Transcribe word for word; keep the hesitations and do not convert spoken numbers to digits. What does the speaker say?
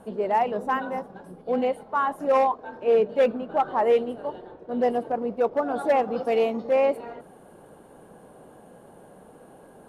Cordillera de los Andes, un espacio eh, técnico académico donde nos permitió conocer diferentes